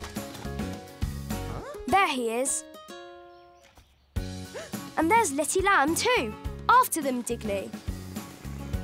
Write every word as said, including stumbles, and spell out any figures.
There he is. And there's Letty Lamb too. After them, Digley.